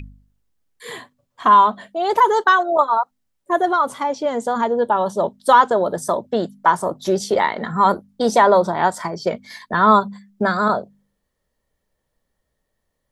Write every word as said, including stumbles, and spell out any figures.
好，因为他在帮我，他在帮我拆线的时候，他就是把我手抓着我的手臂，把手举起来，然后腋下露出来要拆线，然后然后